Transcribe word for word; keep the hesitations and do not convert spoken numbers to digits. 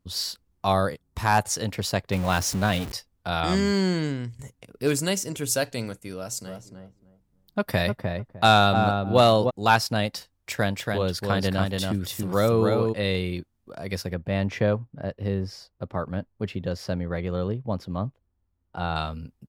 our paths intersecting last night. Um, mm, it was nice intersecting with you last night. Last night. Okay. Okay. Um, um, well, last night Trent, Trent was kind enough to, to throw, throw a, I guess, like a band show at his apartment, which he does semi-regularly, once a month. Um,